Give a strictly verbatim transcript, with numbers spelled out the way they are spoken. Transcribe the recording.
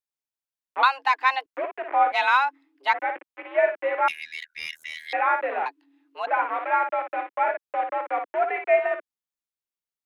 हम तखन गेलहुँ जखन मुदा हमरा तो संपर्क